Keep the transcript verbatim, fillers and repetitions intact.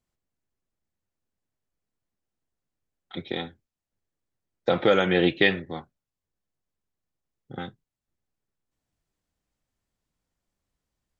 Ok. C'est un peu à l'américaine, quoi. Ouais.